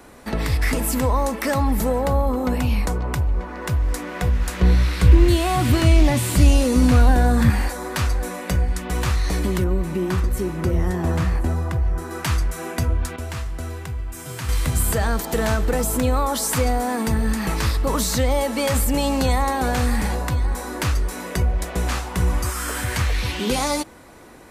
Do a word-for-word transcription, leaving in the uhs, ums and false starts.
Хоть волком вой, невыносимо любить тебя. Завтра проснешься уже без меня. Я